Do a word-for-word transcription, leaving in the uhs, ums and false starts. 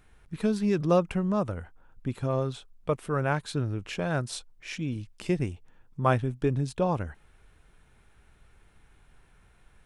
Because he had loved her mother, because, but for an accident of chance, she, Kitty, might have been his daughter.